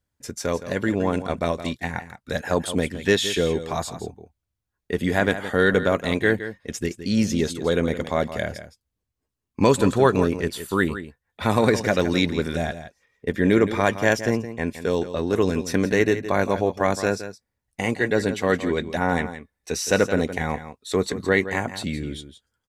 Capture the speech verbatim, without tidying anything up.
to tell everyone about the app that helps make this show possible. If you haven't heard about Anchor, it's the easiest way to make a podcast. Most importantly, it's free. I always got to lead with that. If you're new to podcasting and feel a little intimidated by the whole process, Anchor doesn't charge you a dime to set up an account, so it's a great app to use.